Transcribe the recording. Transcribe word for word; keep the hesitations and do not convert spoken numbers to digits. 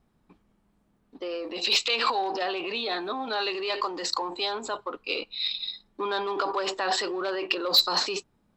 de, de festejo, de alegría, ¿no? Una alegría con desconfianza, porque una nunca puede estar segura de que los fascistas